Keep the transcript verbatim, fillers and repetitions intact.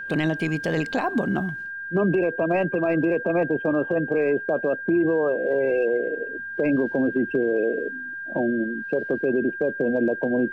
nell'attività del club o no? Non direttamente, ma indirettamente sono sempre stato attivo e tengo, come si dice, un certo che di rispetto nella comunità